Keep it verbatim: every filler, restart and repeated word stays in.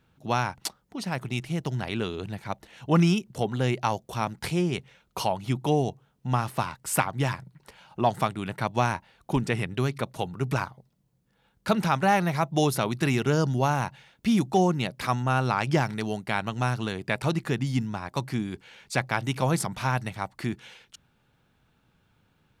ว่าผู้ชายคนนี้เท่ตรงไหนเหรอนะครับวันนี้ผมเลยเอาความเท่ของฮิวโก้มาฝากสามอย่างลองฟังดูนะครับว่าคุณจะเห็นด้วยกับผมหรือเปล่าคำถามแรกนะครับโบสาวิตรีเริ่มว่าพี่ฮิวโก้เนี่ยทำมาหลายอย่างในวงการมากๆเลยแต่เท่าที่เคยได้ยินมาก็คือจากการที่เขาให้สัมภาษณ์นะครับคือ